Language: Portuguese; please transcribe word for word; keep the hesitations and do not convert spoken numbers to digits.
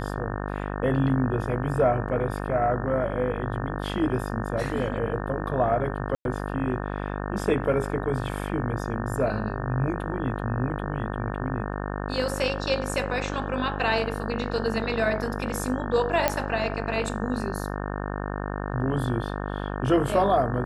É lindo, assim, é bizarro. Parece que a água é, é de mentira, assim, sabe? É, é tão clara que parece que. Não sei, parece que é coisa de filme, assim, é bizarro. Muito bonito, muito bonito, muito bonito. E eu sei que ele se apaixonou por uma praia, ele falou que de todas é melhor, tanto que ele se mudou pra essa praia, que é a praia de Búzios. Búzios. Eu já ouvi é. falar, mas